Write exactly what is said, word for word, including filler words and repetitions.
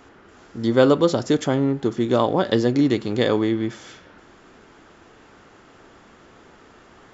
developers are still trying to figure out what exactly they can get away with